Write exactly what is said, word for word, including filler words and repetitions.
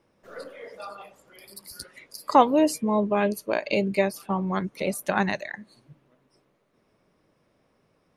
Called were small bags where it gets from one place to another.